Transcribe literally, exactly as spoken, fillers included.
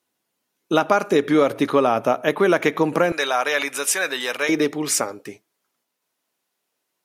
La parte più articolata è quella che comprende la realizzazione degli array dei pulsanti.